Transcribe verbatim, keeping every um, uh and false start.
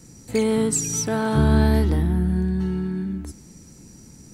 This silence